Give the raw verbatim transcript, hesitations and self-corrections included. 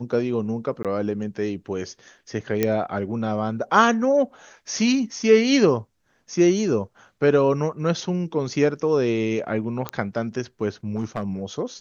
nunca digo nunca, probablemente, y pues, si es que haya alguna banda. Ah, no, sí, sí he ido, sí he ido, pero no, no es un concierto de algunos cantantes, pues, muy famosos.